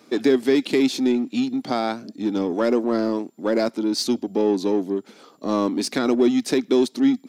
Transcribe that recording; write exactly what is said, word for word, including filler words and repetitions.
They're vacationing, eating pie, you know, right around, right after the Super Bowl's over. Um, it's kind of where you take those three